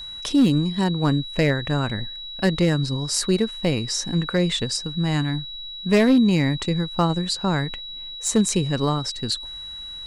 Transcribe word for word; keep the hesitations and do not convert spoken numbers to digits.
King had one fair daughter, a damsel sweet of face and gracious of manner, very near to her father's heart, since he had lost his